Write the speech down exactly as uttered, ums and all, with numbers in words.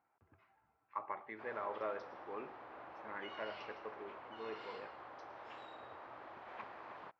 A partir de la obra de fútbol, se analiza el aspecto productivo y poder.